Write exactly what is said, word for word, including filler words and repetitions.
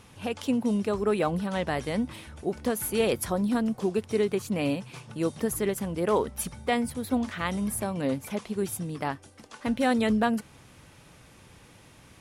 해킹 공격으로 영향을 받은 옵터스의 전현 고객들을 대신해 이 옵터스를 상대로 집단 소송 가능성을 살피고 있습니다. 한편 연방